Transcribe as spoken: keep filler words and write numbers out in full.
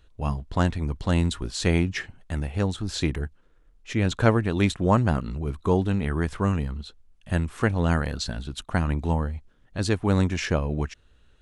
While planting the plains with sage and the hills with cedar, she has covered at least one mountain with golden erythroniums and fritillarias as its crowning glory, as if willing to show which